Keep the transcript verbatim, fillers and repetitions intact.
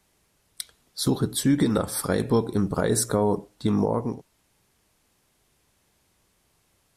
Suche Züge nach Freiburg im Breisgau, die morgen